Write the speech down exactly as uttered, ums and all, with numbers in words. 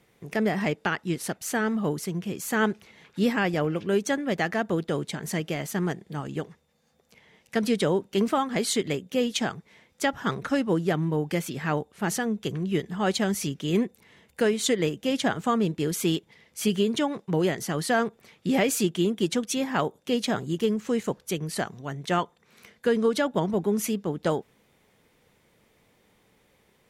今日係八月十三號星期三，以下由陸女珍為大家報道詳細嘅新聞內容。今朝早，警方喺雪梨機場執行拘捕任務嘅時候，發生警員開槍事件。據雪梨機場方面表示，事件中冇人受傷，而喺事件結束之後，機場已經恢復正常運作。據澳洲廣播公司報道，